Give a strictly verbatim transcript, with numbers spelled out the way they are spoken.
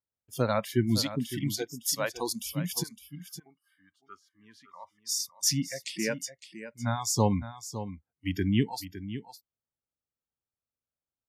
Referat für Musik und Film seit zweitausendfünfzehn und führt das Music Office. Sie erklärt, Nasom, wie der New Ost